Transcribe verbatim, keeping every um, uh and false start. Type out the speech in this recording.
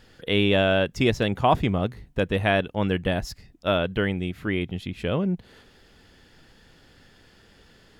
a uh, T S N coffee mug that they had on their desk uh, during the free agency show, and